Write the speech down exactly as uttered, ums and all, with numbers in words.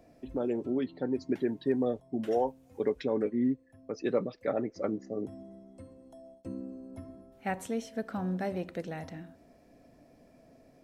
Ich mal in Ruhe, ich kann jetzt mit dem Thema Humor oder Clownerie, was ihr da macht, gar nichts anfangen. Herzlich willkommen bei Wegbegleiter.